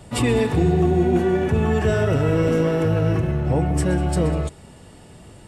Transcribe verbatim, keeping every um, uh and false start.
却故人红尘中。